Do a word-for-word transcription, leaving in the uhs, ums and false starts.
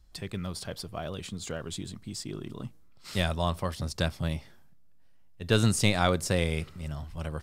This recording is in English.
taking those types of violations, drivers using P C illegally. Yeah, law enforcement is definitely, it doesn't seem, I would say, you know, whatever,